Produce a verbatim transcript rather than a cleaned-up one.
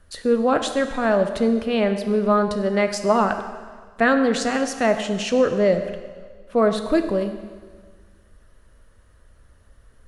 who had watched their pile of tin cans move on to the next lot, found their satisfaction short-lived, for as quickly